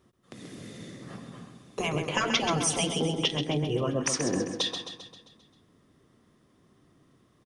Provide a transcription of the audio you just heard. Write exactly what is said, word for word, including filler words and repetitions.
They were counting on sneaking into the venue unobserved.